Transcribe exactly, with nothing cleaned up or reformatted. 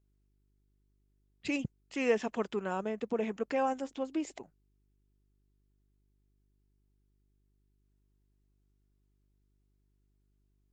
Sí, sí, desafortunadamente. Por ejemplo, ¿qué bandas tú has visto?